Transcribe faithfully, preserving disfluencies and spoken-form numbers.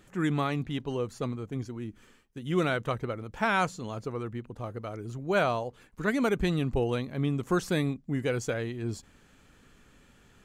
To remind people of some of the things that we that you and I have talked about in the past and lots of other people talk about as well. If we're talking about opinion polling, I mean, the first thing we've got to say is